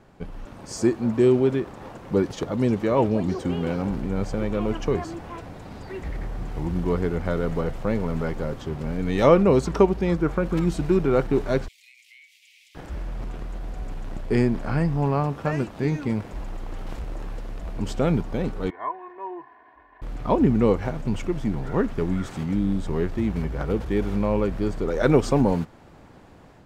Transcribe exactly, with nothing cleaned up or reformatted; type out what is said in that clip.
sit and deal with it. But I mean, if y'all want me to, man, I'm, you know what I'm saying, I ain't got no choice. We can go ahead and have that boy Franklin back out you, man. And y'all know it's a couple things that Franklin used to do that I could actually. And I ain't gonna lie, I'm kind of thinking. I'm starting to think, like, I don't know. I don't even know if half them scripts even work that we used to use, or if they even got updated and all like this. That, like, I know some of them.